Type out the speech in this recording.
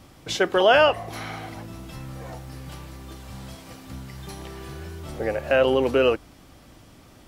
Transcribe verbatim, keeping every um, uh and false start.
Shipper layout. We're going to add a little bit of